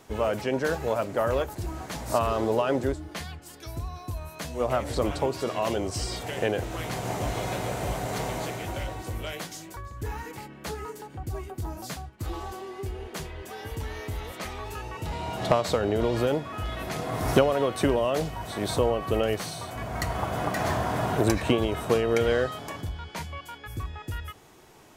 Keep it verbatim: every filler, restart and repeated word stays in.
Uh, ginger, we'll have garlic, um, the lime juice. We'll have some toasted almonds in it. Toss our noodles in. You don't want to go too long, so you still want the nice zucchini flavor there.